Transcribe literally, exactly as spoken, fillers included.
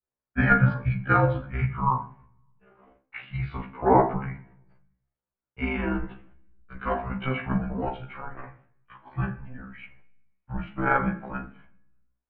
They have this eight thousand acre piece of property, and the government just really wants it, right? For Clinton years. Bruce Babbitt, Clinton,